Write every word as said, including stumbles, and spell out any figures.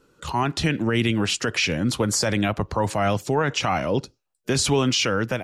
content rating restrictions when setting up a profile for a child. This will ensure that